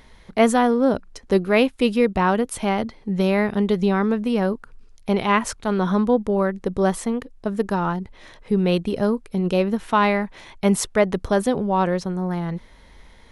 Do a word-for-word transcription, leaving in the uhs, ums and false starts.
As I looked, the gray figure bowed its head there under the arm of the oak, and asked on the humble board the blessing of the God who made the oak and gave the fire and spread the pleasant waters on the land.